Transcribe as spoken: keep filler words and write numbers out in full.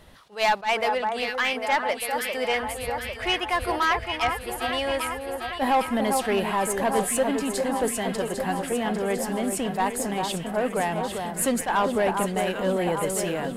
whereby they will give iron tablets to students. Kritika Kumar, F B C News. The Health Ministry has covered seventy-two percent of the country under its MINSI vaccination program since the outbreak in May earlier this year.